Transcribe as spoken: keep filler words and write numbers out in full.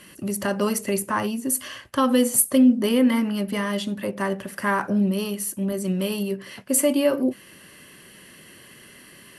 visitar dois, três países, talvez estender, né, minha viagem para Itália para ficar um mês, um mês e meio, que seria o